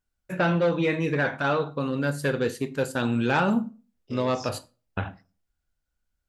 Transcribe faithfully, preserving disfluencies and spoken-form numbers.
estando bien hidratado con unas cervecitas a un lado, no va a Es, pasar nada.